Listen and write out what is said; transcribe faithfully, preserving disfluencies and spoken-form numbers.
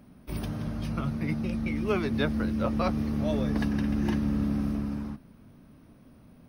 You live it different, dog. Always.